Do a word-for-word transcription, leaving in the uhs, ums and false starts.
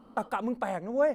ตะกะมึงแปลกนะเว้ย